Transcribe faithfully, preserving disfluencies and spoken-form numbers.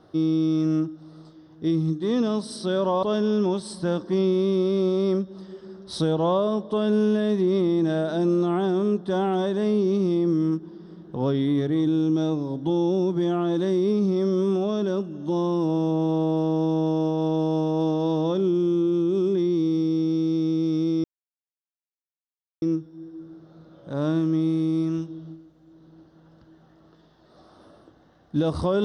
اهدنا الصراط المستقيم صراط الذين أنعمت عليهم غير المغضوب عليهم ولا الضالين آمين. لخلق